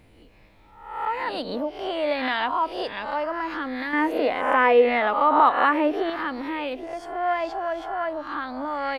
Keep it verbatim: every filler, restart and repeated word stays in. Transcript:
อย่างนี้ทุกทีเลยนะแล้วพอผิดนะก้อยก็มาทำหน้าเสียใจเนี่ยแล้วก็บอกว่าให้พี่ทำให้พี่ก็ช่วยช่วยช่วยทุกครั้งเลย